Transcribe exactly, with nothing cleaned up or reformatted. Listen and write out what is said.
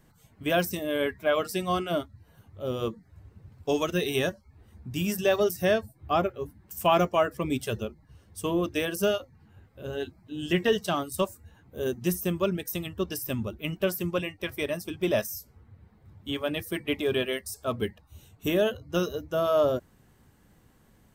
we are uh, traversing on uh, uh, over the air, these levels have are far apart from each other. So there's a uh, little chance of uh, this symbol mixing into this symbol. Inter-symbol interference will be less, even if it deteriorates a bit. Here the the